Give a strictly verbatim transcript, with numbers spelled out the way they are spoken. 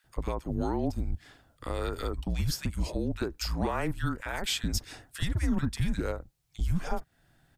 about the world and uh, uh, beliefs that you hold that drive your actions. For you to be able to do that, you have